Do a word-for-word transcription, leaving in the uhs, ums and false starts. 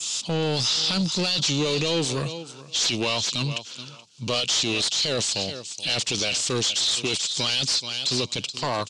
"Oh, I'm glad you rode over," she welcomed, but she was careful, after that first swift glance, to look at Park